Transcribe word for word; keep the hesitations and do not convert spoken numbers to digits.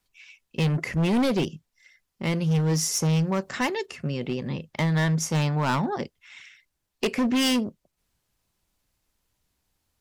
in community. And he was saying, what kind of community? And I'm saying, well, it, it could be